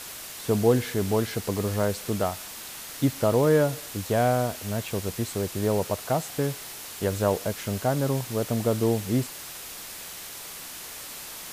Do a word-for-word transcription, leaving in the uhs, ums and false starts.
все больше и больше погружаюсь туда. И второе, я начал записывать велоподкасты. Я взял экшн-камеру в этом году и